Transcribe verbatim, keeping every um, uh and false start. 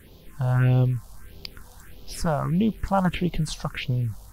Um, so, new planetary construction